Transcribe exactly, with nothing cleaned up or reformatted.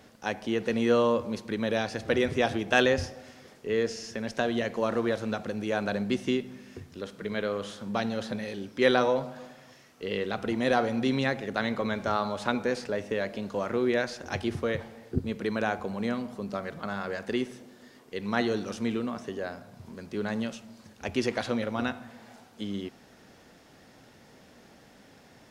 Aquí he tenido mis primeras experiencias vitales. Es en esta villa de Covarrubias donde aprendí a andar en bici, los primeros baños en el Piélago, eh, la primera vendimia, que también comentábamos antes, la hice aquí en Covarrubias. Aquí fue mi primera comunión junto a mi hermana Beatriz, en mayo del dos mil uno, hace ya veintiún años. Aquí se casó mi hermana y